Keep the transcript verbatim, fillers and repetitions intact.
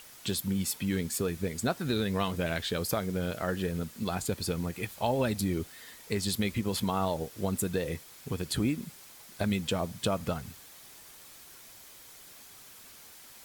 just me spewing silly things. Not that there's anything wrong with that, actually. I was talking to R J in the last episode. I'm like, if all I do is just make people smile once a day with a tweet, I mean, job job done.